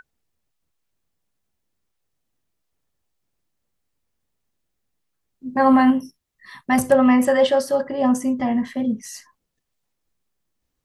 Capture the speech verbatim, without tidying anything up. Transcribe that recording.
Pelo menos, mas pelo menos você deixou sua criança interna feliz.